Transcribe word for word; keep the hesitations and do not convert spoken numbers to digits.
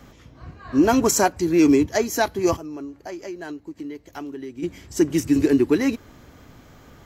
nangu sarti réew mi ay sart yoo xam man ay ay naan ku ci nekk am nga léegi sa gis-gis nga indi ko léegi